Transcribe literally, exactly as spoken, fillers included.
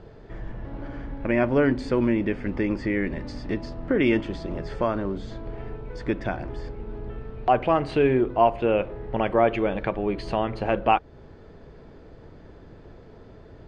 I mean, I've learned so many different things here, and it's it's pretty interesting. It's fun. It was it's good times. I plan to, after when I graduate in a couple of weeks' time, to head back